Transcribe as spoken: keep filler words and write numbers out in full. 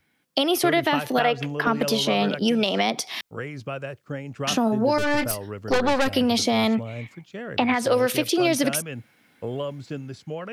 any sort of athletic competition, you name it, raised by that crane, national awards, global recognition, and has over fifteen years of experience.